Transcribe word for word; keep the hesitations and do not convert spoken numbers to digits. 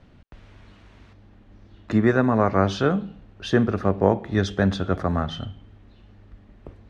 Qui ve de mala raça sempre fa poc i es pensa que fa massa.